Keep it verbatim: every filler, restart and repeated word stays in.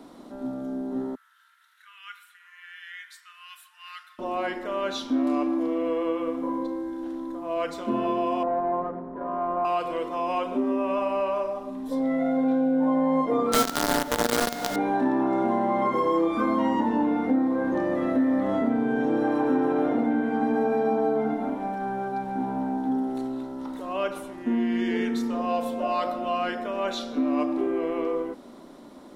Like a shepherd, God's arm gathered our loves. God feeds the flock like a shepherd.